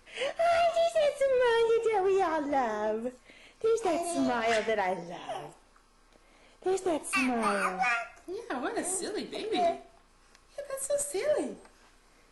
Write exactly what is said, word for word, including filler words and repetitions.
Oh, there's that smile that we all love. There's that smile that I love. There's that smile. Yeah, what a silly baby. Yeah, that's so silly.